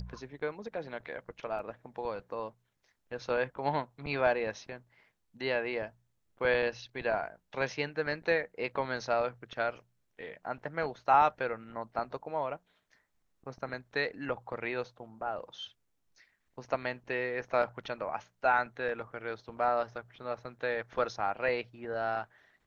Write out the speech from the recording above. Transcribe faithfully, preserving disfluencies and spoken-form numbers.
específico de música, sino que escucho la verdad es que un poco de todo. Eso es como mi variación día a día. Pues mira, recientemente he comenzado a escuchar, eh, antes me gustaba, pero no tanto como ahora, justamente los corridos tumbados. Justamente he estado escuchando bastante de los corridos tumbados, he estado escuchando bastante Fuerza Régida,